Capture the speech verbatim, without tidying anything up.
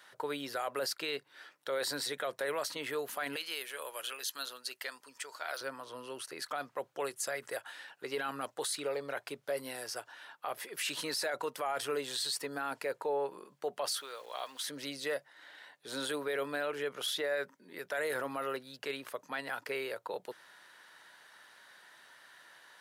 Takový záblesky, to já jsem si říkal, tady vlastně žijou fajn lidi, že jo, vařili jsme s Honzikem Punčochářem a s Honzou Stejskalem pro Policajt a lidi nám naposílali mraky peněz a, a všichni se jako tvářili, že se s tím nějak jako popasujou a musím říct, že, že jsem si uvědomil, že prostě je tady hromada lidí, kteří fakt mají nějaký jako